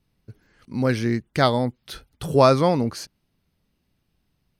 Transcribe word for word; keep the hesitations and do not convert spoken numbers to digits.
Moi, j'ai quarante-trois ans, donc